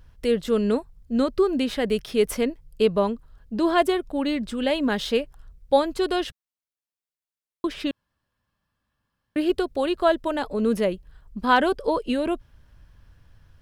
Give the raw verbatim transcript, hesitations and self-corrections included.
তের জন্য নতুন দিশা দেখিয়েছেন এবং দুহাজার কুড়ির জুলাই মাসে পঞ্চদশ গৃহীত পরিকল্পনা অনুযায়ী ভারত ও ইউরোপ